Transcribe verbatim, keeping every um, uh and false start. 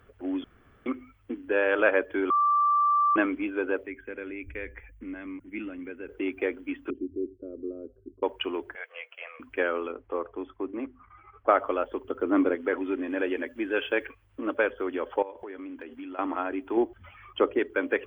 húzni, de lehetőleg nem vízvezetékszerelékek, nem villanyvezetékek, biztosítéktáblák, kapcsolók környékén kell tartózkodni. Fák alá szoktak az emberek behúzódni, ne legyenek vizesek. Na persze, hogy a fa olyan, mint egy villámhárító, csak éppen technikai